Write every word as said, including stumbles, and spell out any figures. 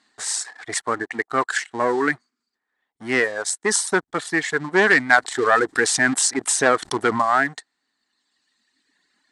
responded Lecoq slowly. Yes, this supposition very naturally presents itself to the mind.